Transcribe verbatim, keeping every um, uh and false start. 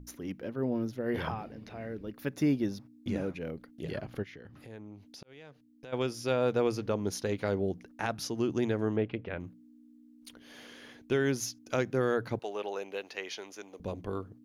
sleep. Everyone was very yeah. hot and tired. Like fatigue is yeah. no joke. Yeah. yeah, for sure. And so yeah, that was uh, that was a dumb mistake. I will absolutely never make again. There's uh, there are a couple little indentations in the bumper